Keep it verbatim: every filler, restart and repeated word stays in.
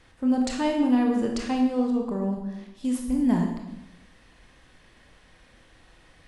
From the time when I was a tiny little girl, he's been that.